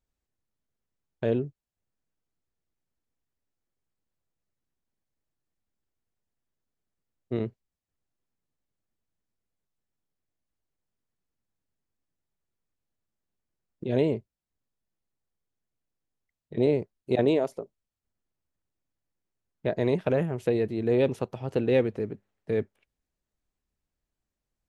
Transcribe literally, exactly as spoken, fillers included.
حلو. مم. يعني ايه؟ يعني ايه يعني ايه اصلا؟ يعني ايه خلايا شمسيه دي اللي هي المسطحات اللي هي بت... بت...